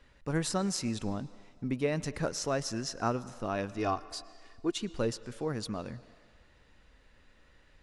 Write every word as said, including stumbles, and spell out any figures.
But her son seized one, and began to cut slices out of the thigh of the ox, which he placed before his mother.